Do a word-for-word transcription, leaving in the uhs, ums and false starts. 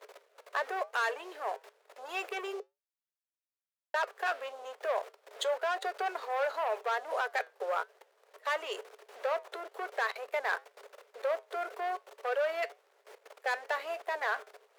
ᱟᱫᱚ ᱟᱹᱞᱤᱧ ᱦᱚᱸ ᱱᱤᱭᱟᱹ ᱜᱮᱞᱤᱧ ᱥᱟᱵ ᱠᱟᱜ ᱵᱤᱱ ᱱᱤᱛᱚᱜ ᱡᱚᱜᱟᱣ ᱡᱚᱛᱚᱱ ᱦᱚᱲ ᱦᱚᱸ ᱵᱟᱹᱱᱩᱜ ᱟᱠᱟᱫ ᱠᱚᱣᱟ, ᱠᱷᱟᱹᱞᱤ ᱫᱚᱯᱛᱚᱨ ᱠᱚ ᱛᱟᱦᱮᱸ ᱠᱟᱱᱟ, ᱫᱚᱯᱛᱚᱨ ᱠᱚ ᱦᱚᱨᱦᱚᱭᱮᱫ ᱠᱟᱱ ᱛᱟᱦᱮᱸ ᱠᱟᱱᱟ